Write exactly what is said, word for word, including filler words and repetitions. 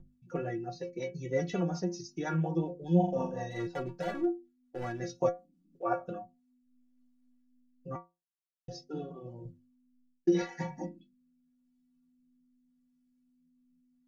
y no sé qué, y de hecho nomás existía el modo uno eh, solitario o en squad cuatro. No, esto